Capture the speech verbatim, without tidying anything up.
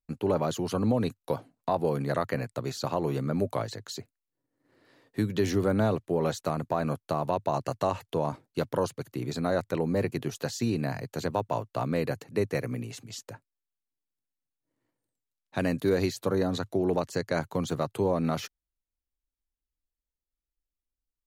Tulevaisuus on monikko, avoin ja rakennettavissa halujemme mukaiseksi. Hugues de Jouvenel puolestaan painottaa vapaata tahtoa ja prospektiivisen ajattelun merkitystä siinä, että se vapauttaa meidät determinismistä. Hänen työhistoriansa kuuluvat sekä Conservatoire National